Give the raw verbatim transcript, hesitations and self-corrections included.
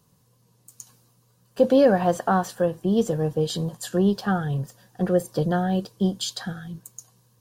Kabira has asked for a visa revision three times and was denied each time.